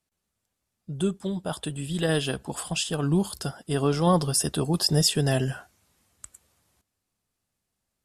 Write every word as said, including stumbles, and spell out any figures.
Deux ponts partent du village pour franchir l'Ourthe et rejoindre cette route nationale.